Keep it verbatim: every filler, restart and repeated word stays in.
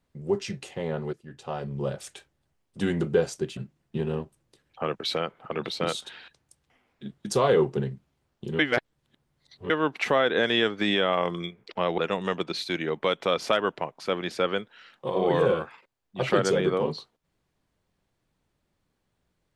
what you can with your time left, doing the best that you, you know. one hundred percent, one hundred percent. It's, it's eye-opening, you know. Have you ever tried any of the, um, uh, I don't remember the studio, but uh, Cyberpunk seventy-seven? Oh, or yeah. You I tried any Cyberpunk. of those?